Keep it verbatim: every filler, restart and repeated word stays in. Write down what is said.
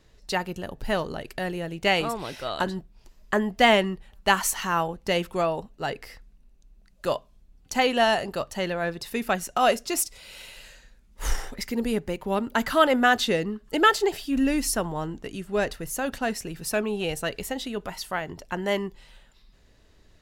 Jagged Little Pill, like early early days. Oh my god. And and then that's how Dave Grohl like got Taylor and got Taylor over to Foo Fighters. Oh, it's just it's going to be a big one. I can't imagine imagine if you lose someone that you've worked with so closely for so many years, like essentially your best friend, and then